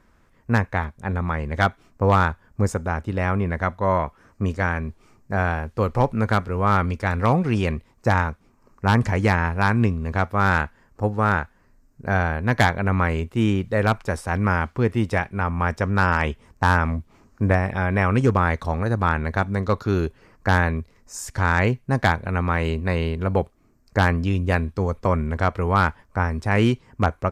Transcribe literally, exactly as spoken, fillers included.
หน้ากากอนามัยนะครับเพราะว่าเมื่อสัปดาห์ที่แล้วนี่นะครับก็มีการตรวจพบนะครับหรือว่ามีการร้องเรียนจากร้านขายยาร้านหนึ่งนะครับว่าพบว่าหน้ากากอนามัยที่ได้รับจัดสรรมาเพื่อที่จะนำมาจำหน่ายตามแนวนโยบายของรัฐบาลนะครับนั่นก็คือการขายหน้ากากอนามัยในระบบการยืนยันตัวตนนะครับหรือว่าการใช้บัตรประ